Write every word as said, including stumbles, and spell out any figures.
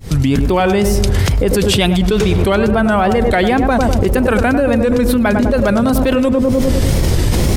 virtuales. Estos changuitos virtuales van a valer callampa. Están tratando de venderme sus malditas bananas, pero no...